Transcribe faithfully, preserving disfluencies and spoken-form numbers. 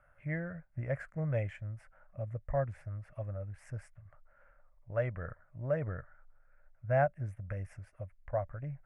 Hear the exclamations of the partisans of another system. Labor, labor, that is the basis of property.